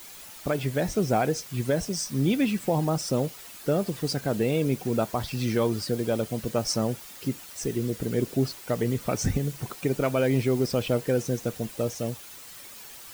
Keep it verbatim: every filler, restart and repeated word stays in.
para diversas áreas, diversos níveis de formação, tanto fosse acadêmico, da parte de jogos, assim, ligado à computação, que seria o meu primeiro curso que eu acabei me fazendo, porque eu queria trabalhar em jogo, eu só achava que era ciência da computação.